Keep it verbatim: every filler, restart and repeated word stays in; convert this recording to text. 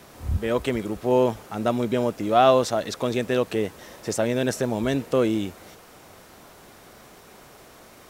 Veo que mi grupo anda muy bien motivado, es consciente de lo que se está viendo en este momento y